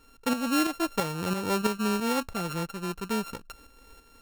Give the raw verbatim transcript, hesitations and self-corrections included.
It is a beautiful thing, and it will give me real pleasure to reproduce it.